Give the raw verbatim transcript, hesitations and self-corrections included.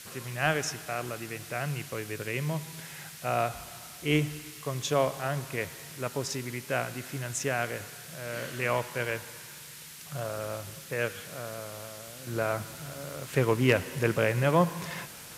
terminare, si parla di vent'anni, poi vedremo, uh, e con ciò anche la possibilità di finanziare uh, le opere uh, per uh, la uh, ferrovia del Brennero.